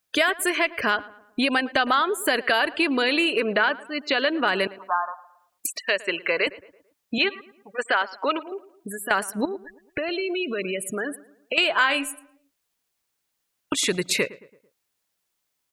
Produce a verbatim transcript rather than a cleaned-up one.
क्या ژٕ ہیٚککھا یمن تمام سرکار کہ مالی امداد سے چلن والن حاصل کرت یم زٕ ساس کُنوُہ زٕ ساس وُہ تعلیمی ؤرۍ یس منٛز اے آئی شدٕ چھِ؟